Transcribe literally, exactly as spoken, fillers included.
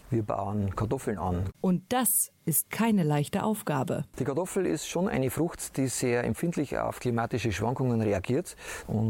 Wir bauen Kartoffeln an. Und das ist keine leichte Aufgabe. Die Kartoffel ist schon eine Frucht, die sehr empfindlich auf klimatische Schwankungen reagiert. Und